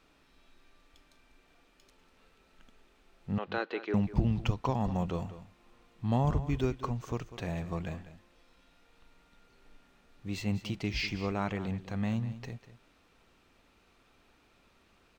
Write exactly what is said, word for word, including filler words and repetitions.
Notate che un punto comodo, morbido e confortevole. Vi sentite scivolare lentamente